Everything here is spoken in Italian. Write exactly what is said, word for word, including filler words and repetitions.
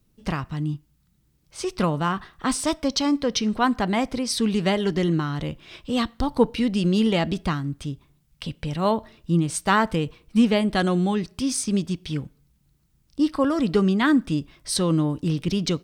Trapani. Si trova a settecentocinquanta metri sul livello del mare e ha poco più di mille abitanti, che però in estate diventano moltissimi di più. I colori dominanti sono il grigio